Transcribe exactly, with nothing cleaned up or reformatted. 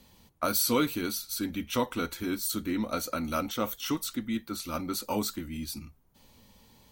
Als solches sind die Chocolate Hills zudem als ein Landschaftsschutzgebiet des Landes ausgewiesen.